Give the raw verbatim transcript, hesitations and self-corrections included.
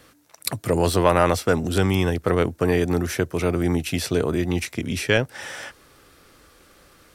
provozovaná na svém území, nejprve úplně jednoduše pořadovými čísly od jedničky výše.